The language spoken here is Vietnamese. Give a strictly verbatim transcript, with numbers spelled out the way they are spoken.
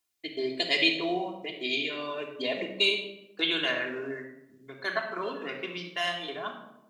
thì chị có thể đi tour để chị ờ, giảm được cái coi như là được cái rắc rối về cái visa gì đó.